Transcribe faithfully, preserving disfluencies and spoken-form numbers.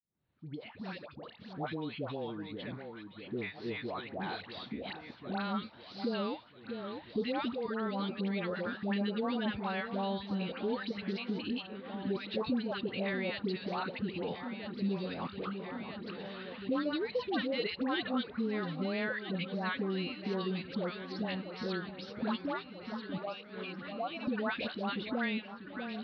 Yeah, finally, all region. Can't see like that. Um, so, they got the border along the Drina River, and then the Roman Empire falls in four sixty C E, which opens up the area to Slavic people moving on. When the Greeks expanded, it's kind of unclear where exactly Slovene Croats and Serbs come from. The Russian Ukraine